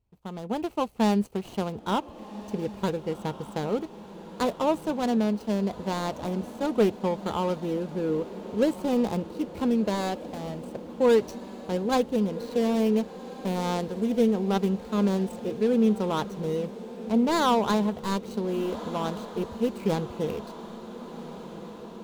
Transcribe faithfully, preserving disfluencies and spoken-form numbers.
for my wonderful friends for showing up to be a part of this episode. I also want to mention that I am so grateful for all of you who listen and keep coming back and support by liking and sharing and leaving loving comments. It really means a lot to me. And now I have actually launched a Patreon page.